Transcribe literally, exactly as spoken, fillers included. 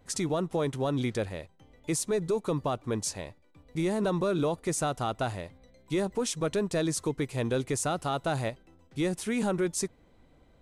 इकसठ पॉइंट एक लीटर है। इसमें दो कंपार्टमेंट्स हैं। यह नंबर लॉक के साथ आता है। यह पुश बटन टेलीस्कोपिक हैंडल के साथ आता है। यह तीन सौ